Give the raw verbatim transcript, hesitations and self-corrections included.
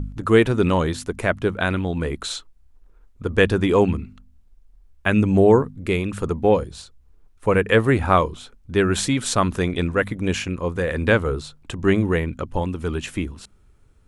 The greater the noise the captive animal makes, the better the omen, and the more gain for the boys, for at every house they receive something in recognition of their endeavors to bring rain upon the village fields.